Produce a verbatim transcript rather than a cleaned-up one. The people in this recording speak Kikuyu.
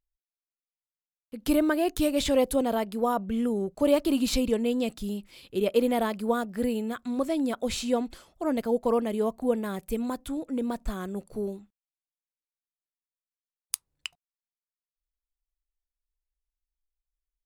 Kirima giki gicoretwo na rangi wa blue kuria kirigiceirio ni nyeki iria iri na rangi wa green. Muthenya ucio uroneka gukorwo na riũa kuona ati matu ni matanuku.